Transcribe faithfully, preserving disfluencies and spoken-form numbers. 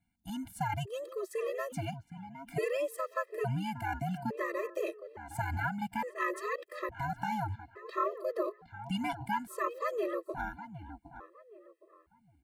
ᱤᱧ ᱥᱟᱹᱨᱤᱜᱤᱧ ᱠᱩᱥᱤ ᱞᱮᱱᱟ ᱡᱮ ᱠᱷᱟᱹᱨᱟᱹᱭ ᱥᱟᱯᱷᱟ ᱠᱟᱹᱢᱤᱭᱟᱹ ᱜᱟᱫᱮᱞ ᱠᱚ ᱫᱟᱨᱟᱭᱛᱮ ᱥᱟᱱᱟᱢ ᱞᱮᱠᱟᱱ ᱟᱡᱷᱟᱴ ᱠᱷᱟᱴᱟᱣ ᱛᱟᱭᱚᱢ ᱴᱷᱟᱶ ᱠᱚᱫᱚ ᱛᱤᱱᱟᱹᱜ ᱜᱟᱱ ᱥᱟᱯᱷᱟ ᱧᱮᱞᱚᱜᱚᱜᱼᱟ ᱾